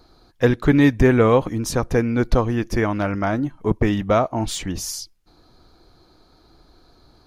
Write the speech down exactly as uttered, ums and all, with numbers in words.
Elle connaît dès lors une certaine notoriété en Allemagne, aux Pays-Bas, en Suisse.